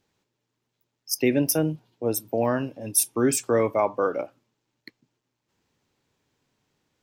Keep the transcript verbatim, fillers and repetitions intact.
Stevenson was born in Spruce Grove, Alberta.